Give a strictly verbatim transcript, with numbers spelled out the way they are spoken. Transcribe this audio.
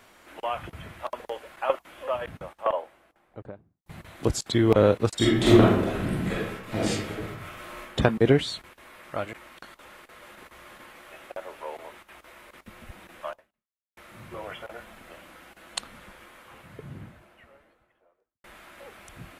blocks tumbled outside the hull. Okay. Let's do uh, let's do ten meters. Roger. Is that a roll of nine? Lower center.